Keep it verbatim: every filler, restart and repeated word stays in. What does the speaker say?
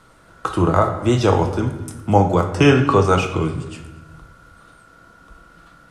która, wiedział o tym, mogła tylko zaszkodzić.